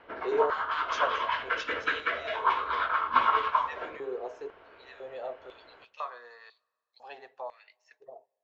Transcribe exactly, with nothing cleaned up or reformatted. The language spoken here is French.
Et on est venu à cette, il est venu un peu tard et en vrai il est pas, c'est pas.